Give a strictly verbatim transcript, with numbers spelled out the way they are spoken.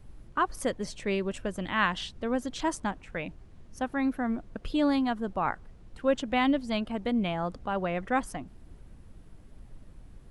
Opposite this tree, which was an ash, there was a chestnut tree, suffering from a peeling of the bark, to which a band of zinc had been nailed by way of dressing.